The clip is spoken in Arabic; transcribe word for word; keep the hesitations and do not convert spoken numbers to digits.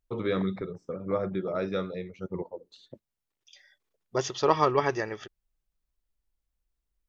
برضه بيعمل كده الصراحة، الواحد بيبقى عايز يعمل أي مشاكل وخلاص. بس بصراحة الواحد يعني